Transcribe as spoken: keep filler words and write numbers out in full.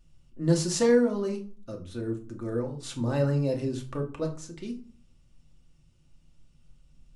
Necessarily, observed the girl, smiling at his perplexity.